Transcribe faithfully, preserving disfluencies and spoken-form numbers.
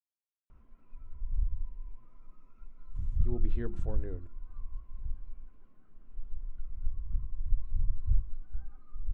He will be here before noon.